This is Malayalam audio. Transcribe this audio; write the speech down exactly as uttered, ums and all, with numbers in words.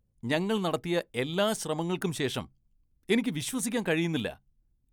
ഞങ്ങൾ നടത്തിയ എല്ലാ ശ്രമങ്ങൾക്കും ശേഷം എനിക്ക് വിശ്വസിക്കാൻ കഴിയുന്നില്ല!